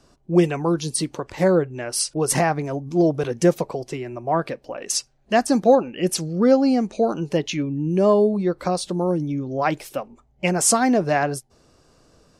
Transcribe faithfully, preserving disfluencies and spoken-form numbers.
when emergency preparedness was having a little bit of difficulty in the marketplace. That's important. It's really important that you know your customer and you like them. And a sign of that is